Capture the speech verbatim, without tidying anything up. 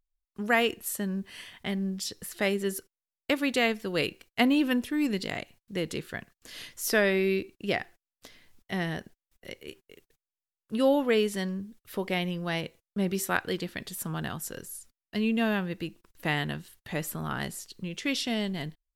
rates and and phases every day of the week, and even through the day they're different. So yeah, uh, your reason for gaining weight may be slightly different to someone else's. And you know I'm a big fan of personalized nutrition and